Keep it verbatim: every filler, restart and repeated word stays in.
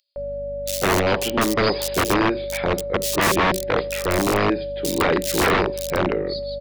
A large number of cities have upgraded their tramways to light rail standards.